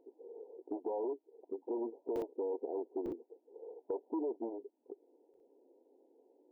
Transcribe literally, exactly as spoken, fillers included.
Today, the finished finished and finished. As soon as we